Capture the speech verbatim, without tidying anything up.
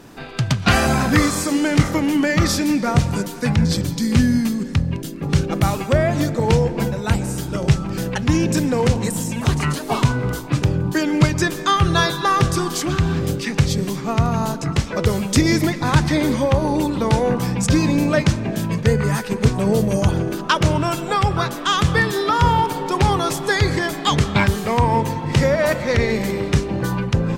I need some information about the things you do, about where you go when the lights are low. I need to know it's not trouble. Been waiting all night long to try to catch your heart. Oh, don't tease me, I can't hold on. It's getting late, and baby, I can't wait no more. I wanna know where I belong. Don't wanna stay here all night long. Hey, hey.